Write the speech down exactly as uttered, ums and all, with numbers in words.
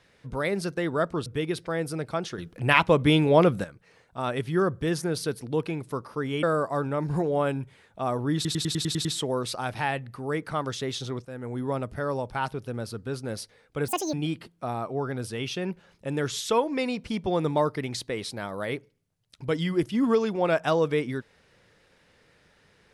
brands that they represent, biggest brands in the country, Napa being one of them. Uh, if you're a business that's looking for creator, our number one uh, resource, I've had great conversations with them, and we run a parallel path with them as a business, but it's such a unique uh, organization, and there's so many people in the marketing space now, right? But you, if you really want to elevate your